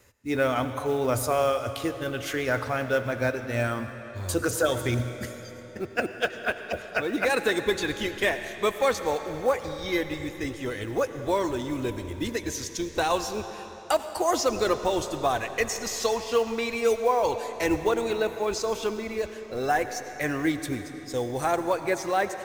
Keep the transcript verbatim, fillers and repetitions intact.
You know, I'm cool. I saw a kitten in a tree. I climbed up and I got it down. Oh. Took a selfie. Well, you got to take a picture of the cute cat. But first of all, what year do you think you're in? What world are you living in? Do you think this is two thousand? Of course I'm going to post about it. It's the social media world. And what do we live for in social media? Likes and retweets. So how do what gets likes?